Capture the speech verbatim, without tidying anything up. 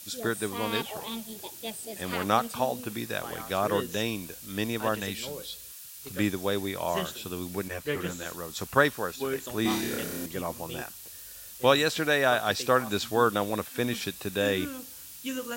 the spirit that was on Israel. And we're not called to be that way. God ordained many of our nations to be the way we are so that we wouldn't have to go down that road. So pray for us today. Please uh, get off on that. Well, yesterday I, I started this word, and I want to finish it today.